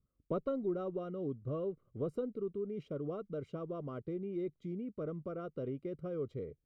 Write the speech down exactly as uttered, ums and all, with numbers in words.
પતંગ ઉડાવવાનો ઉદ્ભવ વસંત ઋતુની શરૂઆત દર્શાવવા માટેની એક ચીની પરંપરા તરીકે થયો છે.